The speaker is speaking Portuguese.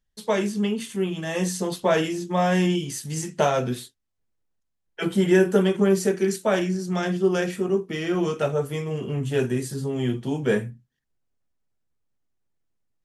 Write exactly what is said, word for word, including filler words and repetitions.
os países mainstream, né? Esses são os países mais visitados. Eu queria também conhecer aqueles países mais do leste europeu. Eu tava vendo um, um dia desses um youtuber.